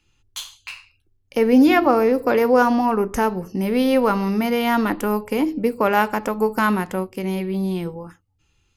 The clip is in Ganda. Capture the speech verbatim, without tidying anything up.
Ebinyeebwa bwe bikolebwamu olutabu ne biyiibwa mu mmere y'amatooke bikola akatogo k'amatooke n'ebinyeebwa.